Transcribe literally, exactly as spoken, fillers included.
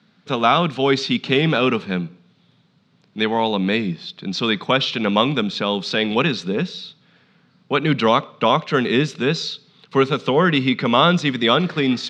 With a loud voice he came out of him. And they were all amazed. And so they questioned among themselves, saying, "What is this? What new doctrine is this? For with authority he commands even the unclean spirits,